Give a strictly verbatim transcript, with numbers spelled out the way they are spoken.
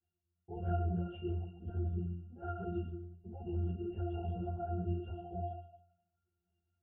Horaire d'ouverture, lundi, mercredi, vendredi de quatorze heures à dix-huit heures trente.